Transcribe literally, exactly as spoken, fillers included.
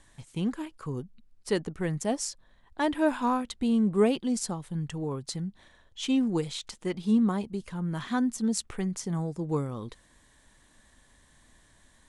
"I think I could," said the princess, and her heart being greatly softened towards him, she wished that he might become the handsomest prince in all the world.